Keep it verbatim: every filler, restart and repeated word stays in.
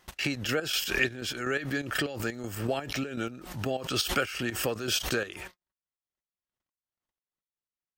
He dressed in his Arabian clothing of white linen bought especially for this day.